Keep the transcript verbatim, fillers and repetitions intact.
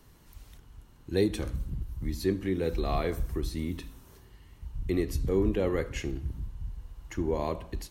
Later, we simply let life proceed in its own direction toward its